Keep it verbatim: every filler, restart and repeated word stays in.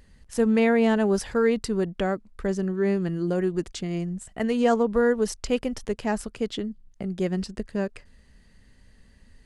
So Mariana was hurried to a dark prison room and loaded with chains, and the yellow bird was taken to the castle kitchen and given to the cook.